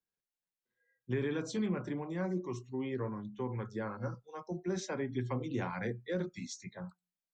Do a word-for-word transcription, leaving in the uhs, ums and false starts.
Le relazioni matrimoniali costruirono intorno a Diana una complessa rete familiare e artistica.